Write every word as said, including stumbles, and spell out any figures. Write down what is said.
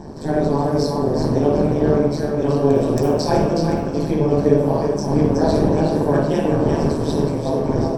Attorney's office for they don't come here, they don't know what they don't type them, these people don't pay the pockets, some people are asking for a camera, for social